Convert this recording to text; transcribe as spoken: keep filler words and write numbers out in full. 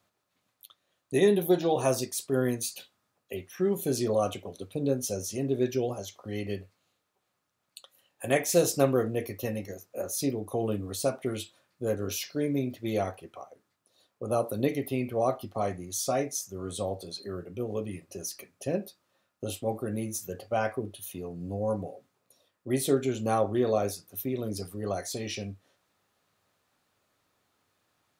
The individual has experienced a true physiological dependence as the individual has created an excess number of nicotinic acetylcholine receptors that are screaming to be occupied. Without the nicotine to occupy these sites, the result is irritability and discontent. The smoker needs the tobacco to feel normal. Researchers now realize that the feelings of relaxation